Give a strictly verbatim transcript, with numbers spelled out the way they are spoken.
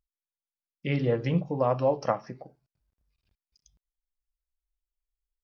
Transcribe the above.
Ele é vinculado ao tráfico.